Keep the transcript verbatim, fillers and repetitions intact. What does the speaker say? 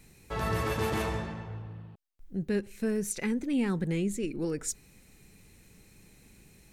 But first, Anthony Albanese will explain.